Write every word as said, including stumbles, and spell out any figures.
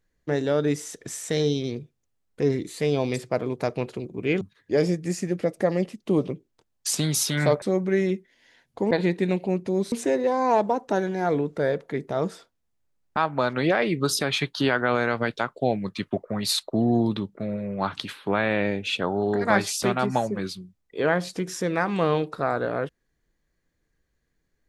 melhores cem pe- cem homens para lutar contra um gorila. E a gente decidiu praticamente tudo. Sim, sim. Só que sobre como a gente não contou seria a batalha, né? A luta épica e tal. Ah, mano, e aí, você acha que a galera vai estar como? Tipo, com escudo, com arco e flecha, ou Cara, vai acho que só tem na que mão ser. mesmo? Eu acho que tem que ser na mão, cara.